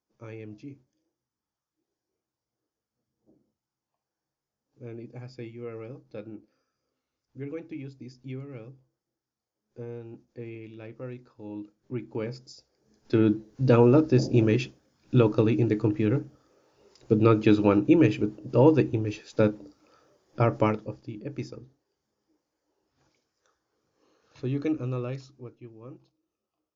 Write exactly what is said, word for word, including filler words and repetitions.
I M G, and it has a U R L that we're going to use this U R L and a library called requests to download this image locally in the computer, but not just one image, but all the images that are part of the episode. So you can analyze what you want